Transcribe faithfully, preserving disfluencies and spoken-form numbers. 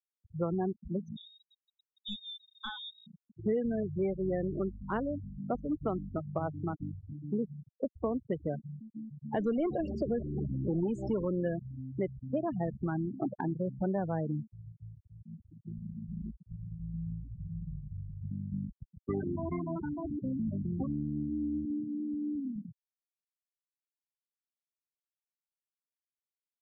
sondern mit Filme, Serien und alles, was uns sonst noch Spaß macht. Nichts ist für uns sicher. Also lehnt euch zurück, genießt die Runde mit Peter Halsmann und André von der Weiden.